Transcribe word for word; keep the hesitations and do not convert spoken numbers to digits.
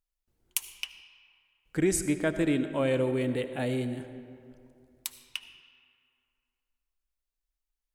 Chris gi Catherine ohero wende ahinya.